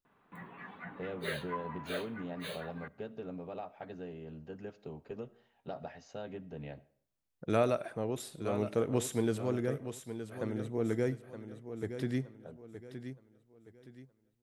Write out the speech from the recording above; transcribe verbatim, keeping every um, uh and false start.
هي بت- بتزاولني يعني، فلما بجد لما بلعب حاجة زي الديد ليفت وكده، لا بحسها جدا يعني. لا لا، احنا بص زي لا ما لا قلت لك، احنا بص من بص زي الاسبوع ما اللي قلت لك، جاي، بص من الاسبوع احنا اللي من جاي الاسبوع اللي بص جاي احنا من الاسبوع اللي جاي نبتدي نبتدي